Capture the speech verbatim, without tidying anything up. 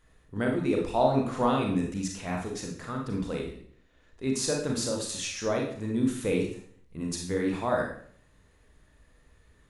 Remember the appalling crime that these Catholics had contemplated. They had set themselves to strike the new faith in its very heart.